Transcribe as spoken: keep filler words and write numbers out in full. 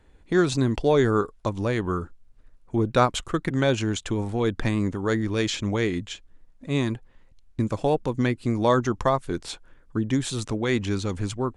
Here is an employer of labor who adopts crooked measures to avoid paying the regulation wage and, in the hope of making larger profits, reduces the wages of his workforce.